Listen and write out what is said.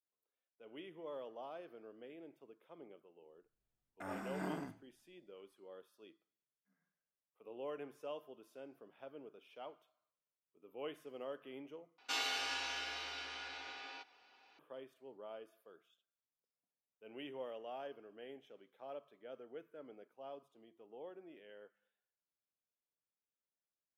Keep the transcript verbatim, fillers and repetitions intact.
that we who are alive and remain until the coming of the Lord will by no means precede those who are asleep. For the Lord himself will descend from heaven with a shout, with the voice of an archangel. Christ will rise first. Then we who are alive and remain shall be caught up together with them in the clouds to meet the Lord in the air,